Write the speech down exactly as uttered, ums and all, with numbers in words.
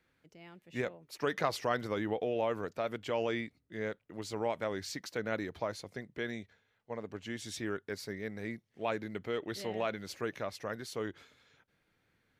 Down for yeah. sure. Streetcar Stranger, though, you were all over it. David Jolly, yeah, it was the right value, sixteen eighty a place. I think Benny, one of the producers here at S E N, he laid into Burt Whistle yeah. and laid into Streetcar Stranger. So